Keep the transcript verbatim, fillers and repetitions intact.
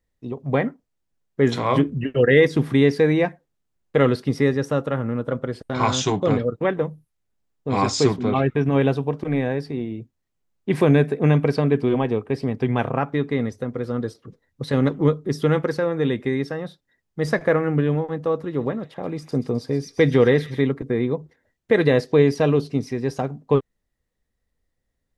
Y yo, bueno, pues yo, Chao. lloré, sufrí ese día, pero a los quince días ya estaba trabajando en otra empresa Ah, con súper. mejor sueldo. Ah, Entonces, pues uno a súper. veces no ve las oportunidades y, y fue una, una empresa donde tuve mayor crecimiento y más rápido que en esta empresa donde estuve. O sea, una, u- estuve en una empresa donde le dediqué diez años, me sacaron en un momento a otro y yo, bueno, chao, listo. Entonces, pues lloré, sufrí lo que te digo, pero ya después a los quince días ya estaba